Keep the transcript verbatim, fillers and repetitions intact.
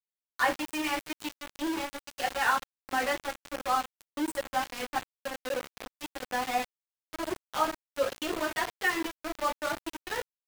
आज चीजें ऐसी चीजें हैं कि अगर आप मर्डर करते हो तो आप नहीं सकता है, नहीं सकता है। तो और तो ये हो सकता है